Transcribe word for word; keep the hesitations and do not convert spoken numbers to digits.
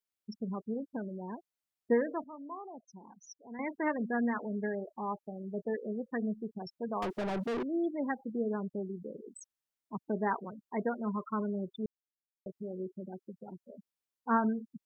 This can help you determine that. There is a hormonal test, and I actually haven't done that one very often, but there is a pregnancy test for dogs, and I believe they have to be around thirty days for that one. I don't know how commonly it's used to a reproductive doctor. Um,